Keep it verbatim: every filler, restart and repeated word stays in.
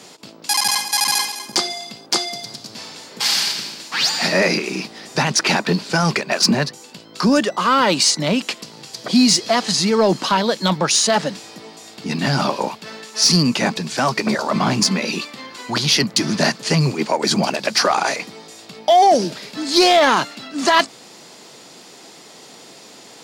Hey, that's Captain Falcon, isn't it? Good eye, Snake. He's F-Zero pilot number seven. You know, seeing Captain Falcon here reminds me, we should do that thing we've always wanted to try. Oh, yeah! That